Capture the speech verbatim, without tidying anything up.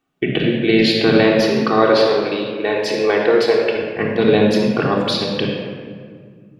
It replaced the Lansing Car Assembly, Lansing Metal Center, and the Lansing Craft Center.